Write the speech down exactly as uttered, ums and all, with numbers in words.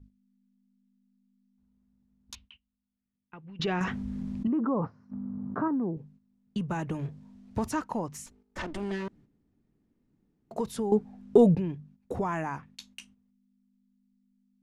Abuja, Lagos, Kano, Ibadan, Port Harcourt, Kaduna, Sokoto, Ogun, Kwara.